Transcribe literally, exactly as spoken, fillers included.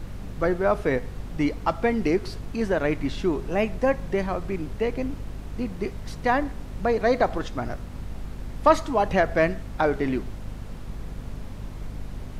by way of a, the appendix is a right issue. Like that they have been taken the, the stand by right approach manner. First what happened, I will tell you.